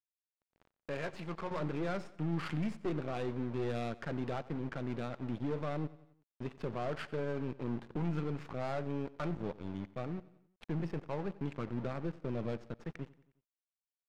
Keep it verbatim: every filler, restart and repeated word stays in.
Herzlich willkommen, Andreas. Du schließt den Reigen der Kandidatinnen und Kandidaten, die hier waren, sich zur Wahl stellen und unseren Fragen Antworten liefern. Ich bin ein bisschen traurig, nicht weil du da bist, sondern weil es tatsächlich